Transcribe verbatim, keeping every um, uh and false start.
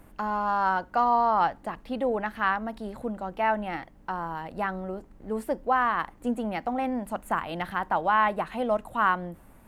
อ่าก็จากที่ดูนะคะเมื่อกี้คุณกอแก้วเนี่ยยังรู้รู้สึกว่าจริงๆเนี่ยต้องเล่นสดใสนะคะแต่ว่าอยากให้ลดความ